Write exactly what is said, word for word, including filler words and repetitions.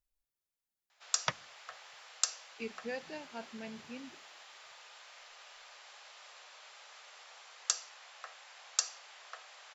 Ihr Köter hat mein Kind